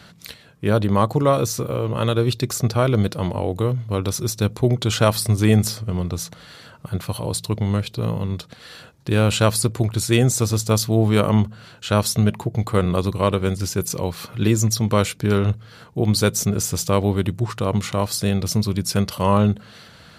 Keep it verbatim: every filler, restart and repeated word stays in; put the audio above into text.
Ja, die Makula ist äh, einer der wichtigsten Teile mit am Auge, weil das ist der Punkt des schärfsten Sehens, wenn man das einfach ausdrücken möchte. Und der schärfste Punkt des Sehens, das ist das, wo wir am schärfsten mitgucken können. Also gerade wenn Sie es jetzt auf Lesen zum Beispiel umsetzen, ist das da, wo wir die Buchstaben scharf sehen. Das sind so die zentralen